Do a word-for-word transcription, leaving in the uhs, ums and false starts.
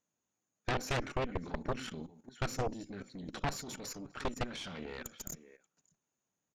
vingt-sept rue du Grand Bousseau, soixante-dix-neuf mille trois cent soixante Prizay-la-Charrière